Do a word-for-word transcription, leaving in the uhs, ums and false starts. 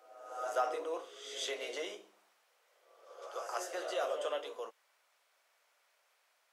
জাতি নূর সে নিজেই। তো আজকের যে আলোচনাটি করব